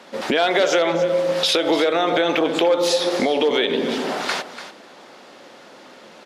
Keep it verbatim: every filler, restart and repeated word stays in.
Ne angajăm să guvernăm pentru toți moldovenii.